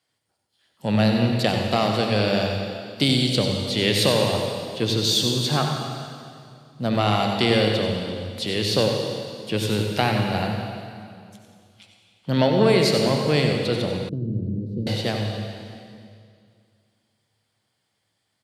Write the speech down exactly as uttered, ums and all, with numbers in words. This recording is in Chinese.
我们讲到这个第一种接受啊，就是舒畅；那么第二种接受就是淡然。那么为什么会有这种现象呢？